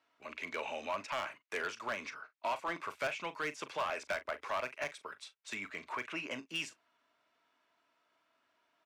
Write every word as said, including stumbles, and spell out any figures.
one can go home on time. There's Grainger, offering professional-grade supplies backed by product experts so you can quickly and easily